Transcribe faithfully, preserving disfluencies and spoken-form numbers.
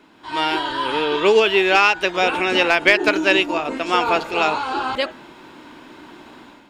रोज़ रात वठण जे लाइ बहितर तरीक़ो आहे, तमामु फर्स्ट क्लास।